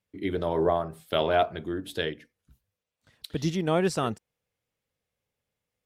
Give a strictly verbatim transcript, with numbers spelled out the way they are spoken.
even though Iran fell out in the group stage. But did you notice, Ant,